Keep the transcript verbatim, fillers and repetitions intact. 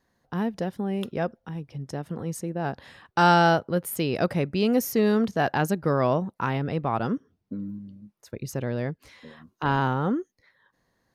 I've definitely, yep, I can definitely see that. Uh, let's see. Okay, being assumed that as a girl, I am a bottom. Mm. That's what you said earlier. Yeah. Um,